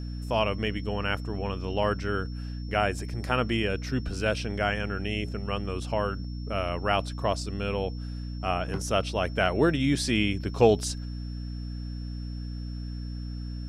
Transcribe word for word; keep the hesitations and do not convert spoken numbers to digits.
thought of maybe going after one of the larger guys that can kind of be a true possession guy underneath and run those hard uh, routes across the middle uh, and such like that. Where do you see the Colts